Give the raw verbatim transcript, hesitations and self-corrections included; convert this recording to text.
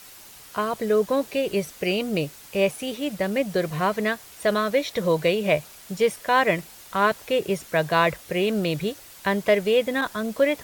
आप लोगों के इस प्रेम में ऐसी ही दमित दुर्भावना समाविष्ट हो गई है, जिस कारण आपके इस प्रगाढ़ प्रेम में भी अंतर्वेदना अंकुरित